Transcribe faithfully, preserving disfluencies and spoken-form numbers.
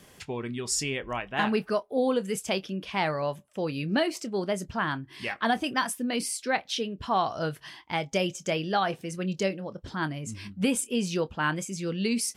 dashboard and you'll see it right there. And we've got all of this taken care of for you. Most of all, there's a plan. Yeah. And I think that's the most stretching part of uh, day-to-day life is when you don't know what the plan is. Mm-hmm. This is your plan. This is your loose